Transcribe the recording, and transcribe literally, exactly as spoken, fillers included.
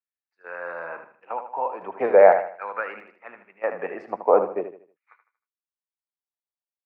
آه، اللي هو القائد وكده يعني اللي هو بقى ايه اللي بيتكلم بنيا- باسم القائد وكده.